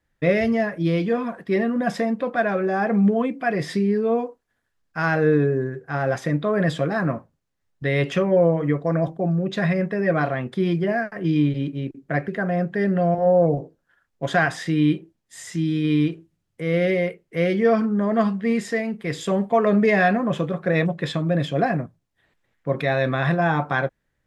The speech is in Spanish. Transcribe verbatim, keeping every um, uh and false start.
Peña, y ellos tienen un acento para hablar muy parecido al, al acento venezolano. De hecho, yo conozco mucha gente de Barranquilla y, y prácticamente no, o sea, si, si eh, ellos no nos dicen que son colombianos, nosotros creemos que son venezolanos, porque además la parte